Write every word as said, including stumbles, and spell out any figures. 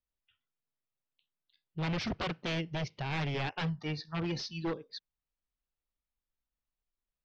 La mayor parte de esta área antes no había sido explorada.